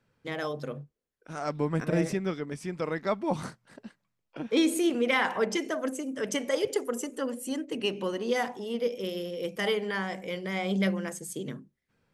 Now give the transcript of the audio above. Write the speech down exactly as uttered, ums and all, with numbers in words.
mirar a otro. Ah, vos me A estás ver. diciendo que me siento recapo. Y sí, mira, ochenta por ciento, ochenta y ocho por ciento siente que podría ir, eh, estar en una, en una isla con un asesino.